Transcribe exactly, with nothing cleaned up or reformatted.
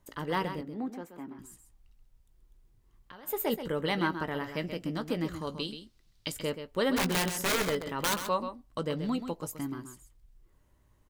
hablar de muchos temas. A veces el problema para la gente que no tiene hobby es que pueden hablar solo del trabajo o de muy pocos temas.